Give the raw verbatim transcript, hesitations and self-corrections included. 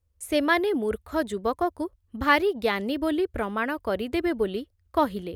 ସେମାନେ ମୂର୍ଖ ଯୁବକକୁ ଭାରି ଜ୍ଞାନୀ ବୋଲି ପ୍ରମାଣ କରିଦେବେ ବୋଲି କହିଲେ ।